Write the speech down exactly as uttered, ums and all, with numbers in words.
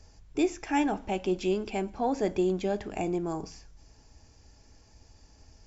this kind of packaging can pose a danger to animals